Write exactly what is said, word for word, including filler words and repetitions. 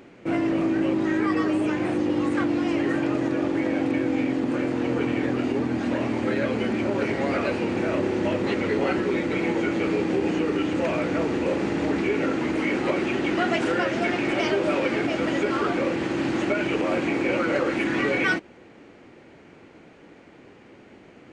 Specializing in American